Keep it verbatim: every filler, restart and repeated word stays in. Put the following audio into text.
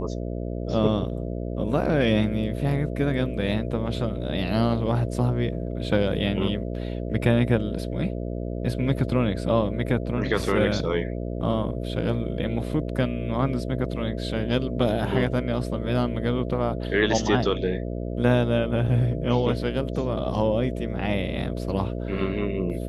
اه والله يعني في حاجات كده جامدة. يعني انت مثلا، يعني انا واحد صاحبي شغال يعني مم. ميكانيكال، اسمه ايه، اسمه ميكاترونكس. اه ميكاترونكس. ميكاترونكس ايوه. اه شغال يعني، المفروض كان مهندس ميكاترونكس، شغال بقى حاجة مم. تانية اصلا بعيد عن مجاله تبع. ريل هو استيت معاه. ولا ايه؟ لا لا لا هو شغال تبع، هو اي تي معايا يعني بصراحة. مم.